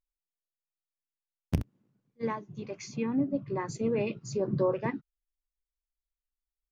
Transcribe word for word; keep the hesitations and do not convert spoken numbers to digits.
Las direcciones de clase B se otorgan